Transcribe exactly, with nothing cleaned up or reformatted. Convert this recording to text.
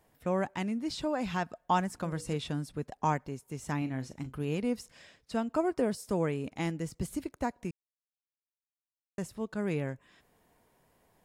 Flora, and in this show I have honest conversations with artists, designers, and creatives to uncover their story and the specific tactics of a successful career.